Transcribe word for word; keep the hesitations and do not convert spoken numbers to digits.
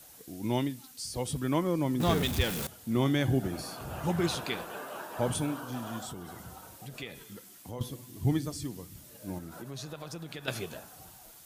O nome, só o sobrenome ou o nome inteiro? Nome inteiro. Nome é Rubens. Rubens o quê? Robson de, de Souza. Do quê? Robson, Rubens da Silva, nome. E você tá fazendo o quê da vida?